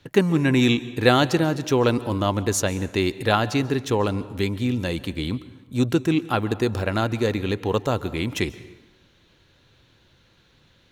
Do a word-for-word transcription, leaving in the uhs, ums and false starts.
തെക്കൻ മുന്നണിയിൽ രാജരാജ ചോളൻ ഒന്നാമന്റെ സൈന്യത്തെ രാജേന്ദ്ര ചോളൻ വെങ്കിയിൽ നയിക്കുകയും യുദ്ധത്തിൽ അവിടത്തെ ഭരണാധികാരികളെ പുറത്താക്കുകയും ചെയ്തു.